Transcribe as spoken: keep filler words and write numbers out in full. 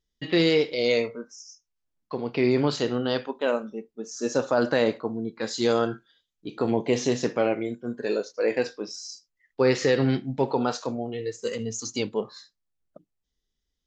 eh, pues, como que vivimos en una época donde pues esa falta de comunicación y como que ese separamiento entre las parejas pues puede ser un, un poco más común en este, en estos tiempos.